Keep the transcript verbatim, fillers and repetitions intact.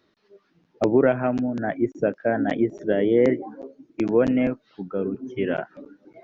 aburahamu na isaka na isirayeli ibone kugarukira